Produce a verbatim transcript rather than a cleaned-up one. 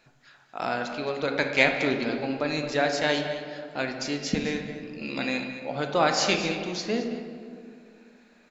আর কি বলতো, একটা গ্যাপ তৈরি হয়, কোম্পানি যা চাই আর যে ছেলে উম, মানে হয়তো আছে কিন্তু সে